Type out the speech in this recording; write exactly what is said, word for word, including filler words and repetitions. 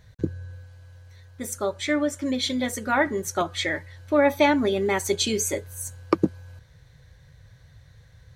The sculpture was commissioned as a garden sculpture for a family in Massachusetts.